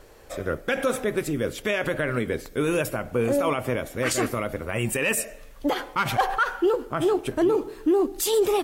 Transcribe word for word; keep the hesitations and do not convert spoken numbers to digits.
Pe toți pe câți îi vezi și pe aia pe care nu-i vezi. Ăsta, stau la fereastră, ăia care stau la fereastră, ai înțeles? Da. Așa. Nu, Așa. nu, Ce? nu, nu, ce-i întreb?